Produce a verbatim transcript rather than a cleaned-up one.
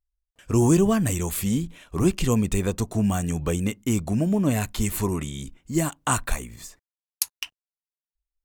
Rũĩ rwa Nairobi rwĩ kilomita ithatũ kuma nyũmba-inĩ ĩ ngumo mũno ya kĩbũrũri ya Archives.